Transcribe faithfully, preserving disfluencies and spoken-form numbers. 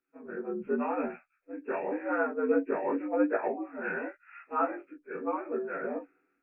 Thì mình sẽ nói là lấy chổi ha, nên lấy chổi chứ không phải lấy chậu hả? Đấy, kiểu nói mình vậy đó.